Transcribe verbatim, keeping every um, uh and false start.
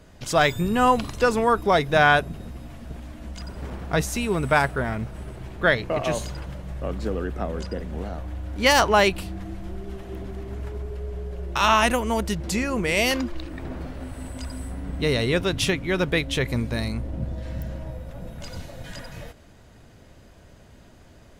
It's like, nope, doesn't work like that. I see you in the background. Great. Uh-oh. It just auxiliary power is getting low. Yeah, like I don't know what to do, man. Yeah, yeah, you're the chick you're the big chicken thing.